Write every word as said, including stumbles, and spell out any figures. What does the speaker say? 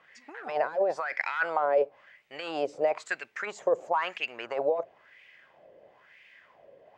Oh. I mean, I was like on my knees next to the priests were flanking me. They walked